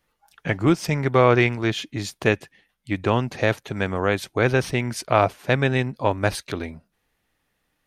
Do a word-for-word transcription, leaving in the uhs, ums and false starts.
A good thing about English is that you don't have to memorize whether things are feminine or masculine.